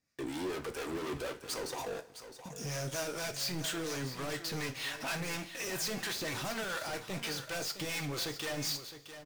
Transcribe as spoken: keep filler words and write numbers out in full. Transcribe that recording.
maybe a year, but they really dug themselves a hole. Themselves a hole. Yeah, that, that seems really right to me. I mean, it's interesting. Hunter, I think his best game was against